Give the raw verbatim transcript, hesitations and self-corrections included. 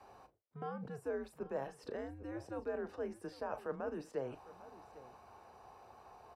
Mom deserves the best, and there's no better place to shop for Mother's Day.